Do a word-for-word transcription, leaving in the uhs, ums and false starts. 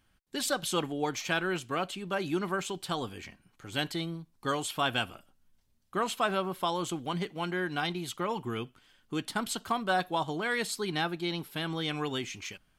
This episode of Awards Chatter is brought to you by Universal Television, presenting Girls Five Eva. Girls Five Eva follows a one-hit wonder nineties girl group who attempts a comeback while hilariously navigating family and relationship.